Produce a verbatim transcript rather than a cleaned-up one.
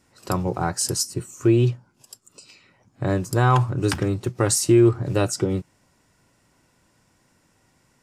tumble access to free. And now I'm just going to press U, and that's going